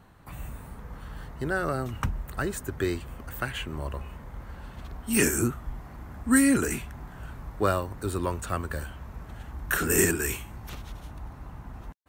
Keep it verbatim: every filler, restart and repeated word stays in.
You know, um, I used to be a fashion model. You? Really? Well, it was a long time ago. Clearly.